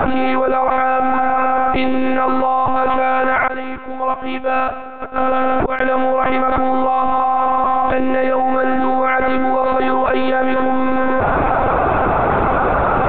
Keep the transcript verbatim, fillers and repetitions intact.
والأرحام إن الله كان عليكم رقيبا. واعلموا رحمكم الله أن يوم الجمعة هو خير أيامكم